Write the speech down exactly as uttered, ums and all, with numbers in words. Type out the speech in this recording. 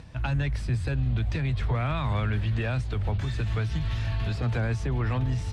Annexe et scènes de territoire. Le vidéaste propose cette fois-ci de s'intéresser aux gens d'ici.